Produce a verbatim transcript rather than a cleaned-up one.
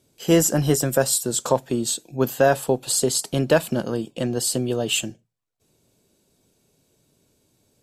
His and his investors' copies would therefore persist indefinitely in the simulation.